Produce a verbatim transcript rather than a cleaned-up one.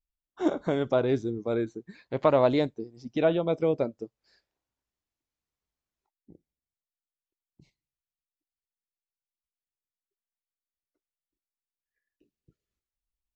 Me parece, me parece. Es para valientes. Ni siquiera yo me atrevo tanto.